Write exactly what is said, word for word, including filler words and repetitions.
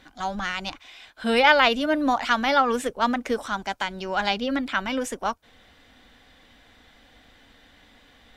เรามาเนี่ยเฮ้ยอะไรที่มันทำให้เรารู้สึกว่ามันคือความกตัญญูอะไรที่มันทำให้รู้สึกว่า